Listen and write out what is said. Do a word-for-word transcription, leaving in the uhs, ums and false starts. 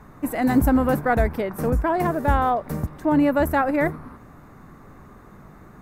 And then some of us brought our kids. So we probably have about twenty of us out here.